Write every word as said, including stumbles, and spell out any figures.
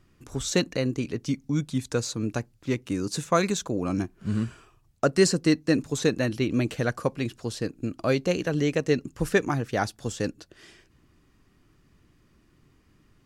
procentandel af de udgifter, som der bliver givet til folkeskolerne. Mm-hmm. Og det er så det, den procentandel, man kalder koblingsprocenten. Og i dag, der ligger den på femoghalvfjerds procent.